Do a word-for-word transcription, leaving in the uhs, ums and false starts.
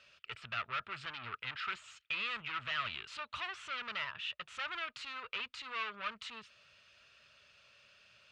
It's about representing your interests and your values. So call Sam and Ash at seven oh two, eight two zero, one two three.